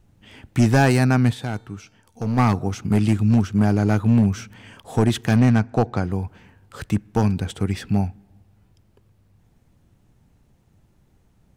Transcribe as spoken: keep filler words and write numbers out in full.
Πηδάει ανάμεσά τους ο μάγος με λυγμούς, με αλλαλαγμούς, χωρίς κανένα κόκαλο, χτυπώντας το ρυθμό.